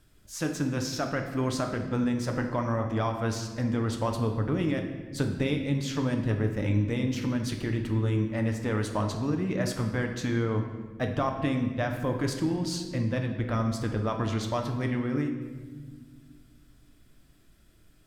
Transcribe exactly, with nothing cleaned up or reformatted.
sits in this separate floor, separate building, separate corner of the office, and they're responsible for doing it. So they instrument everything, they instrument security tooling, and it's their responsibility, as compared to adopting dev-focused tools, and then it becomes the developer's responsibility, really.